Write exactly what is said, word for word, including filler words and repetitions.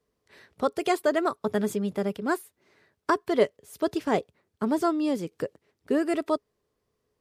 ポッドキャストでもお楽しみいただけます。Apple、Spotify、Amazon Music、Google ポッ